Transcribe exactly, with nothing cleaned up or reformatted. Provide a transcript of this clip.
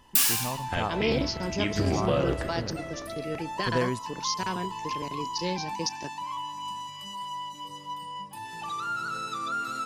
A més, els jocs de desenvolupats amb posterioritat forçaven que es realitzés aquesta